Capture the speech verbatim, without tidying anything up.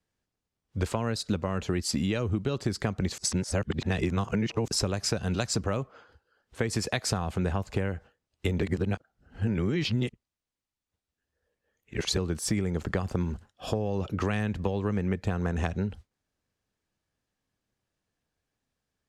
The Forest Laboratories C E O, who built his companies Solexa and Lexapro, faces exile from the healthcare industry. Your silted ceiling of the Gotham Hall Grand Ballroom in Midtown Manhattan.